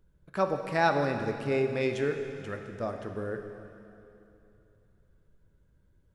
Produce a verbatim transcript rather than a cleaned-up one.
A couple cattle into the cave, Major, directed Doctor Bird.